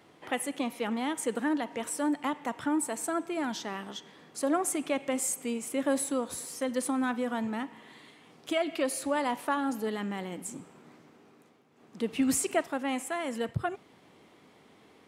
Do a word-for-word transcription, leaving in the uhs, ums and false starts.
pratique infirmière, c'est de rendre la personne apte à prendre sa santé en charge, selon ses capacités, ses ressources, celles de son environnement, quelle que soit la phase de la maladie. Depuis aussi mille neuf cent quatre-vingt-seize, le premier